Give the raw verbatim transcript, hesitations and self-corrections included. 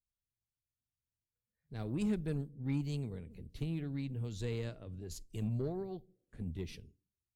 Now, we have been reading, we're going to continue to read in Hosea of this immoral condition